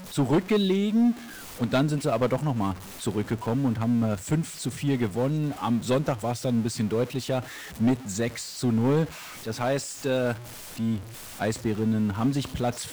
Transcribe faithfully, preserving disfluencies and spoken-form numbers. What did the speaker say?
zurückgelegen. Und dann sind sie aber doch nochmal zurückgekommen und haben äh, fünf zu vier gewonnen. Am Sonntag war es dann ein bisschen deutlicher mit sechs zu null. Das heißt, äh, die Eisbärinnen haben sich Platz